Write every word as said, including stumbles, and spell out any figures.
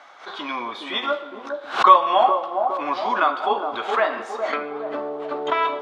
qui nous suivent comment on joue l'intro de Friends.